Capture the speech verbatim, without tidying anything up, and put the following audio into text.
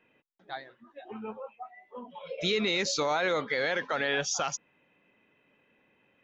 ¿Tiene eso algo que ver con el sazón?